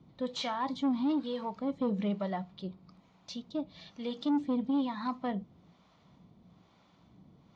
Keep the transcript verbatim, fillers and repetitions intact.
तो चार जो हैं ये हो गए फेवरेबल आपके, ठीक है। लेकिन फिर भी यहाँ पर